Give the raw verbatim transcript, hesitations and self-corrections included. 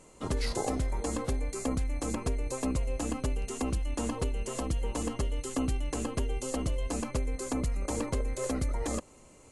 Control.